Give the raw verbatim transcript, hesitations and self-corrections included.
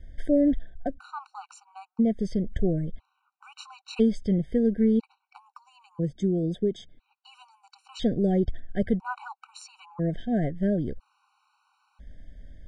formed a complex and magnificent toy, richly chased and filigreed and gleaming with jewels which, even in the deficient light, I could not help perceiving were of high value.